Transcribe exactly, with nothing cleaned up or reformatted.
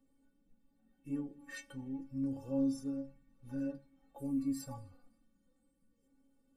Eu estou no rosa da condição.